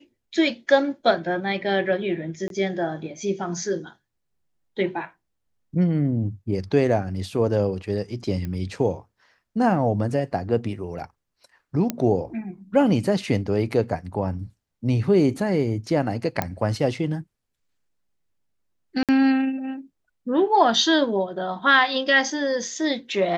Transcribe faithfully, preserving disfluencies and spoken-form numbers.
最根本的那个人与人之间的联系方式嘛，对吧？嗯，也对啦，你说的我觉得一点也没错。那我们再打个比如啦，如果嗯。让你再选择一个感官，你会再加哪一个感官下去呢？嗯，如果是我的话，应该是视觉